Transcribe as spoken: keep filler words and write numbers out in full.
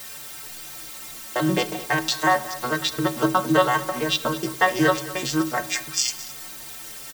També ha estat a l'extrem de la banda de l'art i els partits i els països baixos.